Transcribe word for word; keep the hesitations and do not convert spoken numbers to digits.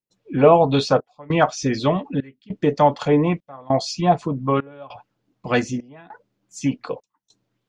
Lors de sa première saison, l'équipe est entraînée par l'ancien footballeur brésilien Zico.